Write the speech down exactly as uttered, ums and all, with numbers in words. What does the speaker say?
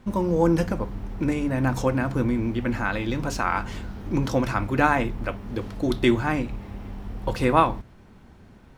ต้องกังวลถ้าเกิดแบบในอนาคตนะเผื่อมึงมีปัญหาอะไรเรื่องภาษามึงโทรมาถามกูได้เดี๋ยวเดี๋ยวกูติวให้โอเคเปล่า